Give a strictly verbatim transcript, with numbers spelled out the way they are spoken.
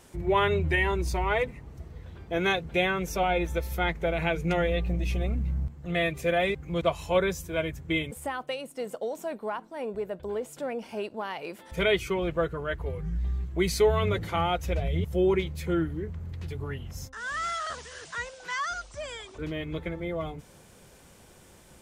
One downside, and that downside is the fact that it has no air conditioning. Man, today was the hottest that it's been. Southeast is also grappling with a blistering heat wave. Today surely broke a record. We saw on the car today forty-two degrees. Ah, I'm melting! The man looking at me while I'm